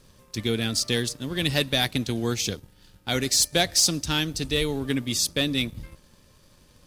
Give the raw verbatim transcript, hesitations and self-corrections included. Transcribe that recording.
to go downstairs, and then we're going to head back into worship. I would expect some time today where we're going to be spending